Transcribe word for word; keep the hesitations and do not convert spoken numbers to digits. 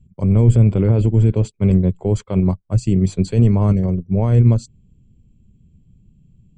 on nõus endale ühesuguseid ostma ning neid koos kandma, asi, mis on senimaani olnud moeilmast